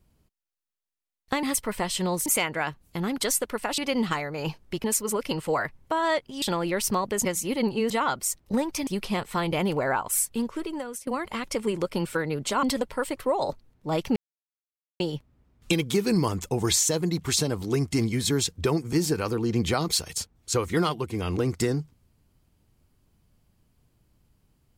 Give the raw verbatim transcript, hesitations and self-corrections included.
I'm Hess Professionals, Sandra, and I'm just the professional you didn't hire me because was looking for. But you know, your small business, you didn't use jobs. LinkedIn, you can't find anywhere else, including those who aren't actively looking for a new job to the perfect role, like me. In a given month, over seventy percent of LinkedIn users don't visit other leading job sites. So if you're not looking on LinkedIn...